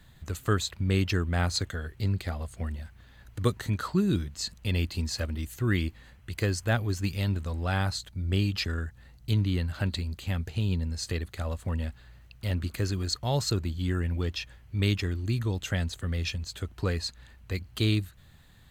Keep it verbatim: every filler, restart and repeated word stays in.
the first major massacre in California. The book concludes in eighteen seventy-three because that was the end of the last major Indian hunting campaign in the state of California, and because it was also the year in which major legal transformations took place that gave